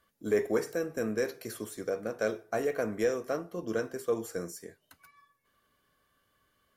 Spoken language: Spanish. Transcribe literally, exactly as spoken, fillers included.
Le cuesta entender que su ciudad natal haya cambiado tanto durante su ausencia.